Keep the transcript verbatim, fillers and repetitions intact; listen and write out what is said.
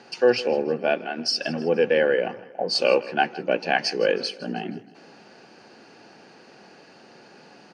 dispersal revetments in a wooded area, also connected by taxiways, remain.